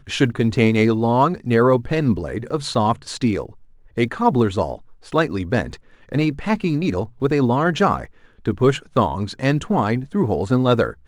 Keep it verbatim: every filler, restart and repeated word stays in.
should contain a long, narrow pen blade of soft steel, a cobbler's awl, slightly bent, and a packing needle with a large eye to push thongs and twine through holes in leather.